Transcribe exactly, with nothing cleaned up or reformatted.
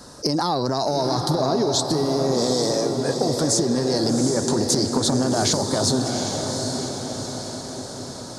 en aura av att vara just eh, offensiv när det gäller miljöpolitik och sådana där saker. Alltså,